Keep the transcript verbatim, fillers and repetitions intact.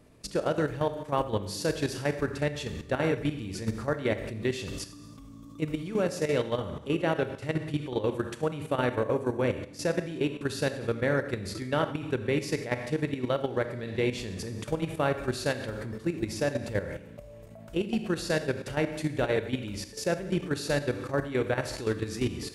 to other health problems such as hypertension, diabetes, and cardiac conditions. In the U S A alone, eight out of ten people over twenty-five are overweight. seventy-eight percent of Americans do not meet the basic activity level recommendations, and twenty-five percent are completely sedentary. eighty percent of type two diabetes, seventy percent of cardiovascular disease,